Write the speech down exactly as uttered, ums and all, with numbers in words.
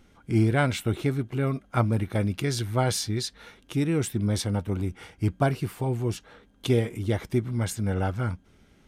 Η Ιράν στοχεύει πλέον αμερικανικές βάσεις, κυρίως στη Μέση Ανατολή. Υπάρχει φόβος και για χτύπημα στην Ελλάδα?